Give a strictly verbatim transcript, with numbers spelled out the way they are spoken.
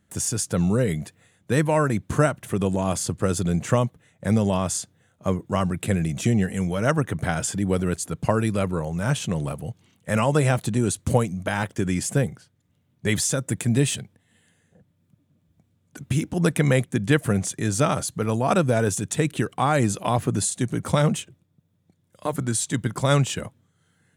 the system rigged. They've already prepped for the loss of President Trump and the loss of Robert Kennedy Junior in whatever capacity, whether it's the party level or national level. And all they have to do is point back to these things. They've set the condition. The people that can make the difference is us. But a lot of that is to take your eyes off of the stupid clown, sh- off of this stupid clown show.